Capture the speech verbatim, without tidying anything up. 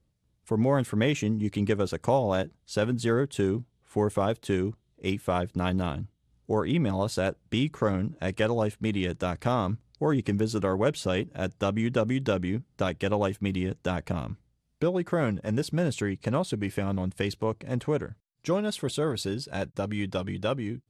For more information, you can give us a call at seven zero two, four five two, eight five nine nine or email us at b crone at get a life media dot com, or you can visit our website at w w w dot get a life media dot com. Billy Crone and this ministry can also be found on Facebook and Twitter. Join us for services at w w w